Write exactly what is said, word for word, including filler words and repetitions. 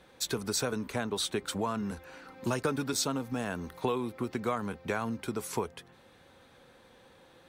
of the seven candlesticks one, like unto the Son of Man, clothed with the garment down to the foot,